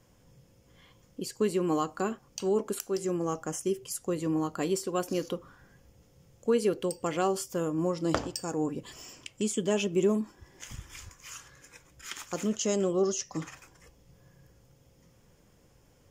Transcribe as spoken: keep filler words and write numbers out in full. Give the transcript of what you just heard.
из козьего молока, творог из козьего молока, сливки из козьего молока. Если у вас нету козьего, то, пожалуйста, можно и коровье. И сюда же берем одну чайную ложечку